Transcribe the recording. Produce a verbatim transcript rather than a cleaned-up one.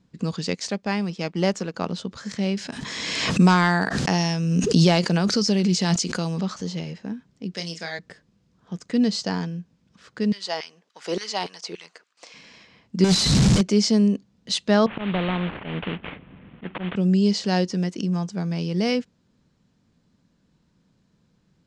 heb ik nog eens extra pijn, want jij hebt letterlijk alles opgegeven. Maar um, jij kan ook tot de realisatie komen, wacht eens even. Ik ben niet waar ik had kunnen staan, of kunnen zijn, of willen zijn natuurlijk. Dus het is een spel van balans, denk ik. De compromissen sluiten met iemand waarmee je leeft.